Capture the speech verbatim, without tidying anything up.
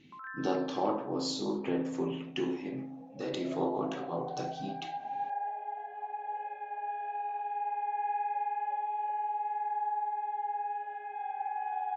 The thought was so dreadful to him that he forgot about the heat.